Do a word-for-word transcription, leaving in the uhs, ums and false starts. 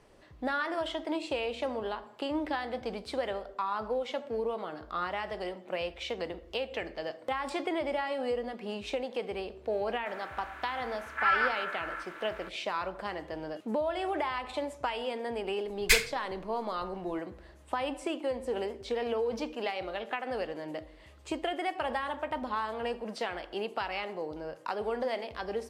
നാലു വർഷത്തിനു ശേഷമുള്ള കിങ് ഖാന്റെ തിരിച്ചുവരവ് ആഘോഷപൂർവ്വമാണ് ആരാധകരും പ്രേക്ഷകരും ഏറ്റെടുത്തത്. രാജ്യത്തിനെതിരായി ഉയരുന്ന ഭീഷണിക്കെതിരെ പോരാടുന്ന പത്താൻ എന്ന സ്പൈ ആയിട്ടാണ് ചിത്രത്തിൽ ഷാറുഖ് ഖാൻ എത്തുന്നത്. ബോളിവുഡ് ആക്ഷൻ സ്പൈ എന്ന നിലയിൽ മികച്ച അനുഭവമാകുമ്പോഴും ഫൈറ്റ് സീക്വൻസുകളിൽ ചില ലോജിക് ഇല്ലായ്മകൾ കടന്നു വരുന്നുണ്ട്. ചിത്രത്തിലെ പ്രധാനപ്പെട്ട ഭാഗങ്ങളെ കുറിച്ചാണ് ഇനി പറയാൻ പോകുന്നത്. അതുകൊണ്ട് തന്നെ അതൊരു